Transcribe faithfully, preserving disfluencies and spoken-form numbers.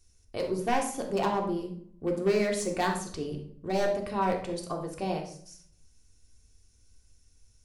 It was thus that the abbé, with rare sagacity, read the characters of his guests.